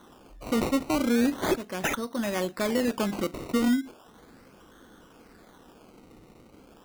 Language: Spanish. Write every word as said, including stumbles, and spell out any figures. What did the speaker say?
Josefo Ruiz se casó con el alcalde de Concepción,